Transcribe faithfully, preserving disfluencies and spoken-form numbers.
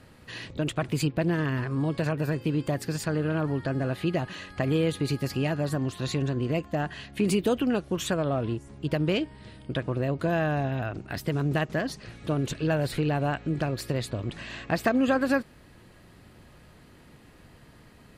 doncs participen a moltes altres activitats que se celebren al voltant de la fira, tallers, visites guiades, demostracions en directe, fins i tot una cursa de l'oli. I també, recordeu que estem amb dates, doncs la desfilada dels Tres Tombs. Està amb nosaltres el